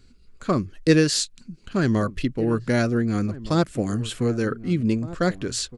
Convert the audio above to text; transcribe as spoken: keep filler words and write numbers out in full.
Come, it is time our people were gathering on the platforms for their evening practice.